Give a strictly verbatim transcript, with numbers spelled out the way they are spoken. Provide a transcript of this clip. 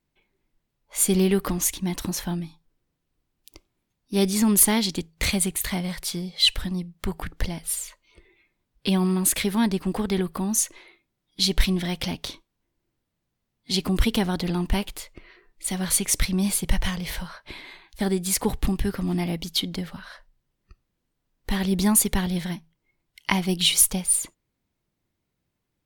C'est l'éloquence qui m'a transformée. Il y a dix ans de ça, j'étais très extravertie, je prenais beaucoup de place. Et en m'inscrivant à des concours d'éloquence, j'ai pris une vraie claque. J'ai compris qu'avoir de l'impact, savoir s'exprimer, c'est pas parler fort, faire des discours pompeux comme on a l'habitude de voir. Parler bien, c'est parler vrai, avec justesse.